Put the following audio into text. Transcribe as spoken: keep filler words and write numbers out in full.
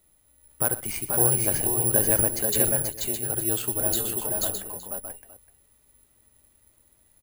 Participó, Participó en la Segunda Guerra Chechena, perdió su brazo en combate.